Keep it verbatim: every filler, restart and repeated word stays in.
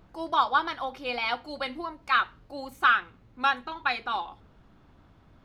กูบอกว่ามันโอเคแล้วกูเป็นผู้กำกับกูสั่งมันต้องไปต่อ